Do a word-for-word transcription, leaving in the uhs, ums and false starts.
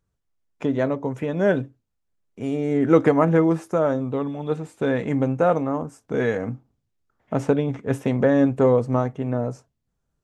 que ya no confía en él. Y lo que más le gusta en todo el mundo es este inventar, ¿no? Este hacer in- este inventos, máquinas.